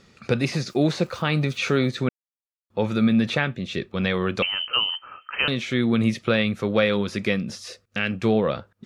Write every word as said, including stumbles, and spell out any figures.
But this is also kind of true to of them in the Championship when they were adopted. It's true when he's playing for Wales against Andorra.